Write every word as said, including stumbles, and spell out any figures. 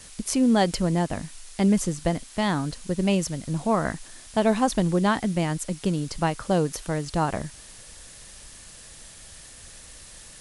but soon led to another, and Missus Bennet found, with amazement and horror, that her husband would not advance a guinea to buy clothes for his daughter.